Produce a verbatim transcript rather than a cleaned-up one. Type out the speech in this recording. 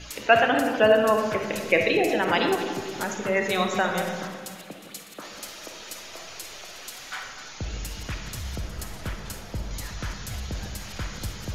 El plátano es el plátano que, que fríe, es el amarillo, así le decimos también.